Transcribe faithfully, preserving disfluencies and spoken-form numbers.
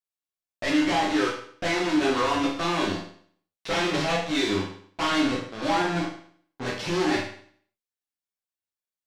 and you got your family member on the phone trying to help you find one mechanic